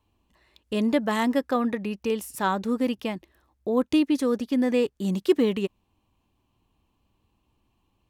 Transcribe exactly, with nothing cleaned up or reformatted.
എൻറെ bank account details സാധൂകരിക്കാൻ O. T. P. ചോദിക്കുന്നതേ എനിക്ക് പേടിയാ.